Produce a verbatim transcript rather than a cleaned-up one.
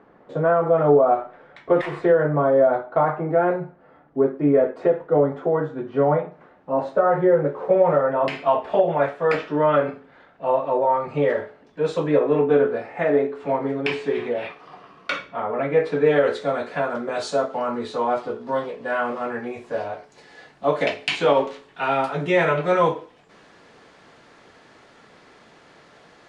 So now I'm going to uh, put this here in my uh, caulking gun with the uh, tip going towards the joint. I'll start here in the corner and I'll, I'll pull my first run uh, along here. This will be a little bit of a headache for me. Let me see here. Uh, when I get to there, it's going to kind of mess up on me, so I'll have to bring it down underneath that. Okay, so uh, again, I'm going to